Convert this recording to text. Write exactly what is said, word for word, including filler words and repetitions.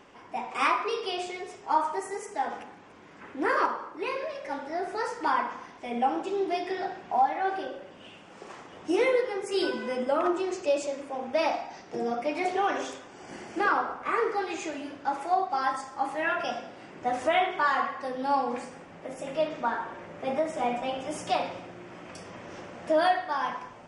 the applications of the system. Now, let me come to the first part, the launching vehicle or rocket. Here you can see the launching station from where the rocket is launched. Now, I am going to show you a four parts of a rocket. The front part, the nose. The second part, where the satellites is kept. Third part,